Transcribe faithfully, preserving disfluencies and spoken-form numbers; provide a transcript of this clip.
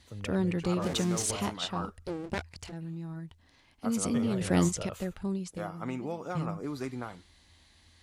They're under David Jones' hat shop in Bracktown Yard, and his Indian friends kept their ponies there. Yeah, I mean, well, I don't know. It was eighty-nine.